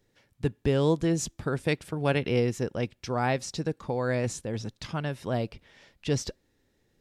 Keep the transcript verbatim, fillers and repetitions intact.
The build is perfect for what it is. It like drives to the chorus. There's a ton of like just